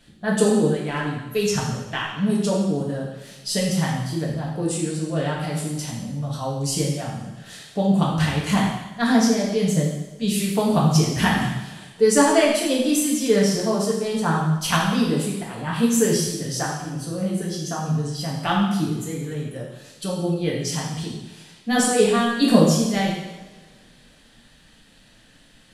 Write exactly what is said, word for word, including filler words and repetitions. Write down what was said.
那中国的压力非常的大，因为中国的生产基本上过去就是为了要开出产能，那么毫无限量的疯狂排碳，那它现在变成必须疯狂减碳。对，所以它在去年第四季的时候是非常强力的去打压黑色系的商品，所谓黑色系商品就是像钢铁这一类的重工业的产品。那所以它一口气在